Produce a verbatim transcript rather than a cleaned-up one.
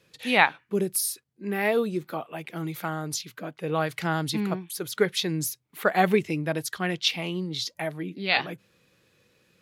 Yeah. But it's now you've got like OnlyFans, you've got the live cams, you've mm. got subscriptions for everything, that it's kind of changed every, yeah. like